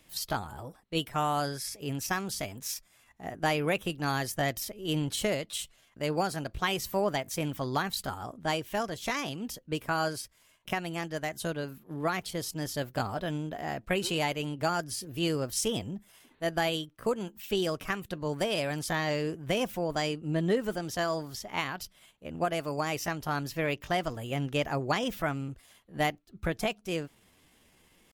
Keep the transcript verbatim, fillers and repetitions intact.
style because, in some sense, uh, they recognised that in church there wasn't a place for that sinful lifestyle. They felt ashamed because coming under that sort of righteousness of God and uh, appreciating God's view of sin, that they couldn't feel comfortable there, and so therefore they manoeuvre themselves out in whatever way, sometimes very cleverly, and get away from that protective